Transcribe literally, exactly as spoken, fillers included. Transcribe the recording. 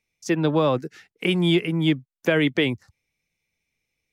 in the world, in you, in your very being.